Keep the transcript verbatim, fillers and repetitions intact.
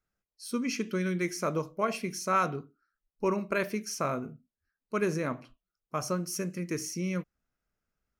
substituindo o indexador pós-fixado por um pré-fixado. Por exemplo, passando de cento e trinta e cinco